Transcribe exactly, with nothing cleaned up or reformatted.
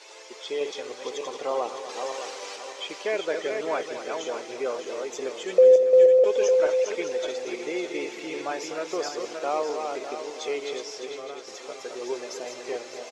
Ce ce nu poți controla. Și chiar dacă nu ai totdeauna un nivel de înțelepciune, totuși practicând aceste idei vei fi mai sănătos mental decât cei ce sunt ignoranți față de lumea sa internă.